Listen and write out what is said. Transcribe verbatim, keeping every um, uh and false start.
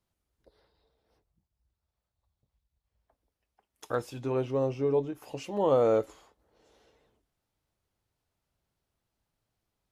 Ah, si je devrais jouer à un jeu aujourd'hui, franchement, euh, pff,